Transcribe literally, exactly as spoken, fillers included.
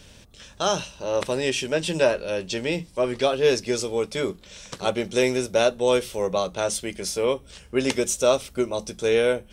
Ah, uh, funny you should mention that, uh, Jimmy. What we got here is Gears of War two. I've been playing this bad boy for about the past week or so. Really good stuff, good multiplayer.